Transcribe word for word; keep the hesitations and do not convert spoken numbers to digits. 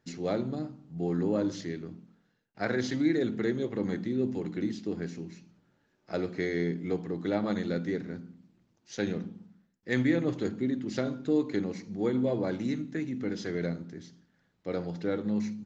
Su alma voló al cielo a recibir el premio prometido por Cristo Jesús. A los que lo proclaman en la tierra: Señor, envíanos tu Espíritu Santo que nos vuelva valientes y perseverantes para mostrarnos